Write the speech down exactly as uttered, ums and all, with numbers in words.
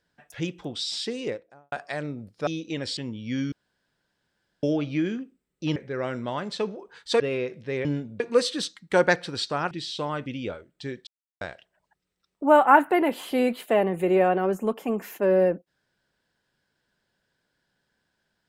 people see it uh, and they, in a sense, you or you in their own mind. So, so they're, they're, let's just go back to the start, decide video to, to that. Well, I've been a huge fan of video, and I was looking for